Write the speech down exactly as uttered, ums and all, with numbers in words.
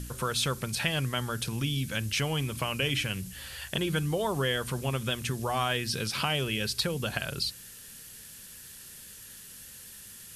for a Serpent's Hand member to leave and join the Foundation, and even more rare for one of them to rise as highly as Tilda has.